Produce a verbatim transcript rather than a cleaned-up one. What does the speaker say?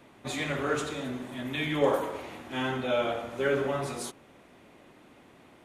University in, in New York, and uh, they're the ones that